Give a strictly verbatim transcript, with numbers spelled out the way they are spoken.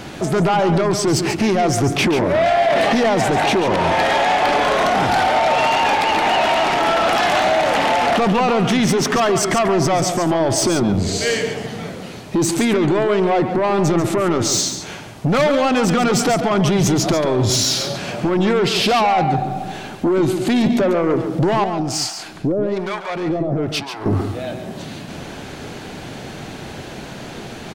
The diagnosis, he has the cure. He has the cure. The blood of Jesus Christ covers us from all sins. His feet are glowing like bronze in a furnace. No one is going to step on Jesus' toes. When you're shod with feet that are bronze, there ain't nobody going to hurt you.